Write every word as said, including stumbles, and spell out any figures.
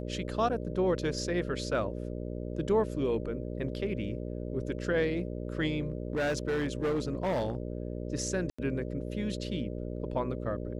She caught at the door to save herself. The door flew open, and Katie, with the tray, cream, raspberries, rose, and all, descended in a confused heap upon the carpet.